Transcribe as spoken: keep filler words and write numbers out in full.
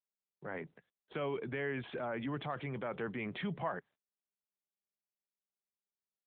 Right. So there's, uh, you were talking about there being two parts.